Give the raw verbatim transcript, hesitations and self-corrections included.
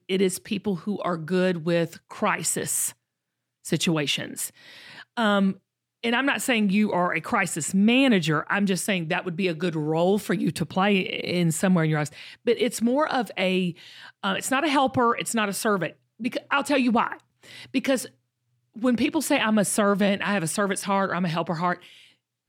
it is people who are good with crisis situations. Um, and I'm not saying you are a crisis manager. I'm just saying that would be a good role for you to play in somewhere in your house. But it's more of a, uh, it's not a helper. It's not a servant. Because I'll tell you why. Because when people say I'm a servant, I have a servant's heart, or I'm a helper heart,